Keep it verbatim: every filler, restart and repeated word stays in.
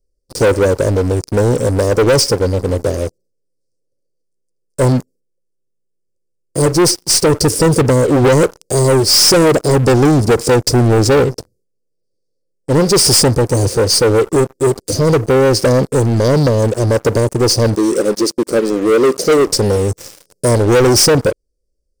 plug right underneath me, and now the rest of them are going to die. And I just start to think about what I said I believed at thirteen years old. And I'm just a simple guy, Phil, so it, it, it kind of boils down in my mind. I'm at the back of this Humvee, and it just becomes really clear to me and really simple.